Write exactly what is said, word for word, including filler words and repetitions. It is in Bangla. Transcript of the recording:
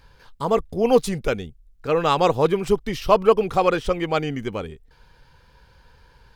আমার কোনও চিন্তা নেই কারণ আমার হজমশক্তি সবরকম খাবারের সঙ্গে মানিয়ে নিতে পারে।